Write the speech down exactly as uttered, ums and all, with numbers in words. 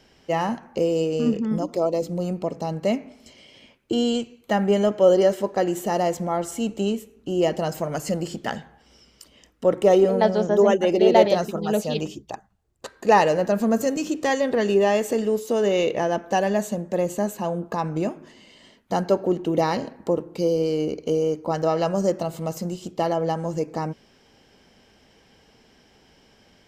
¿ya? Eh, Ujú. ¿no? Que ahora es muy importante. Y también lo podrías focalizar a Smart Cities y a transformación digital, porque hay Las dos un hacen dual parte degree del de área de transformación tecnología. digital. Claro, la transformación digital en realidad es el uso de adaptar a las empresas a un cambio, tanto cultural, porque eh, cuando hablamos de transformación digital hablamos de cambio